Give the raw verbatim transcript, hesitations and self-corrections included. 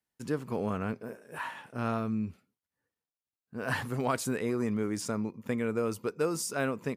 It's a difficult one. I, um, I've been watching the Alien movies, so I'm thinking of those. But those, I don't think